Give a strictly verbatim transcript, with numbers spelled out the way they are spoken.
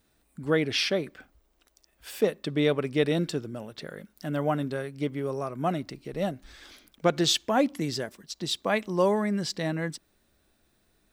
great a shape, fit to be able to get into the military. And they're wanting to give you a lot of money to get in. But despite these efforts, despite lowering the standards,